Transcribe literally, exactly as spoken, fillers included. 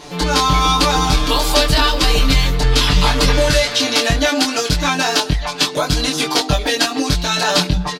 Mufota waine Anu mule chini na nyamulo tala Watu nifiko kambe na mutala